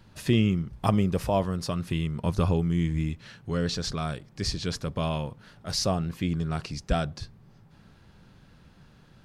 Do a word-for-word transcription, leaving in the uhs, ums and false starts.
theme, I mean the father and son theme of the whole movie, where it's just like, this is just about a son feeling like his dad